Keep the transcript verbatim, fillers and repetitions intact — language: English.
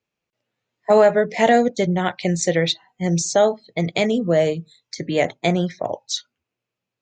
However, Peto did not consider himself in any way to be at any fault.